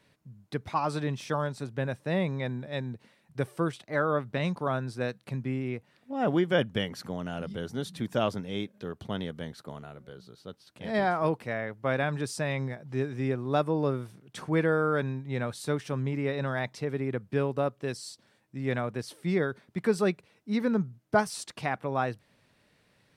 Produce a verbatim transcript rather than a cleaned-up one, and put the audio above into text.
deposit insurance has been a thing, and, and the first era of bank runs that can be... Well, we've had banks going out of business. two thousand eight, there were plenty of banks going out of business. That's can't Yeah, okay. But I'm just saying the the level of Twitter and, you know, social media interactivity to build up this, you know, this fear. Because, like, even the best capitalized...